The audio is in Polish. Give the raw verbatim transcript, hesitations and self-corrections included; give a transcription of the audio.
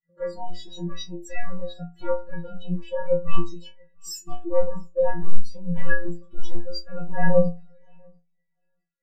Okazuje się, że właśnie cecha nasza Piotra będzie musiała walczyć z wpływem reemocjonalnych, którzy postanawiają